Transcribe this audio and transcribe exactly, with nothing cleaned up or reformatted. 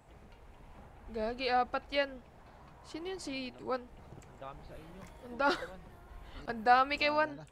Gagi, apat yan. Sino yun si Juan? Ang dami sa inyo. Ang dami. Ang dami kay Juan.